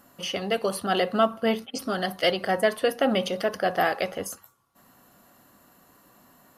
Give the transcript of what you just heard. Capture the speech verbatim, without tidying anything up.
შემდეგ ოსმალებმა ბერთის მონასტერი გაძარცვეს და მეჩეთად გადააკეთეს.